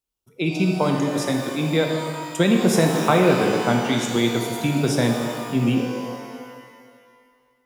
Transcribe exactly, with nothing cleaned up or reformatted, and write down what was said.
eighteen point two percent to India, twenty percent higher than the country's weight of fifteen percent in the